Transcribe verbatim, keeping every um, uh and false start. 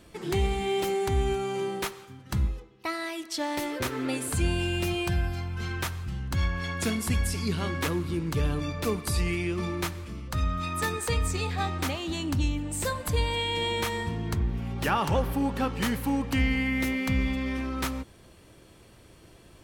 帶着微笑，珍惜此刻有豔陽高照，珍惜此刻你仍然心跳，也可呼吸與呼叫。